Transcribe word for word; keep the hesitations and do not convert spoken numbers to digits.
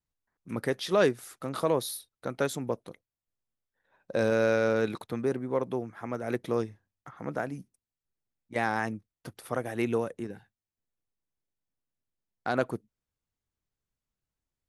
ما كانتش لايف، كان خلاص كان تايسون بطل. آه اللي كنت مبهر بيه برضه محمد علي كلاي. محمد علي، يعني انت بتتفرج عليه اللي هو ايه ده. انا كنت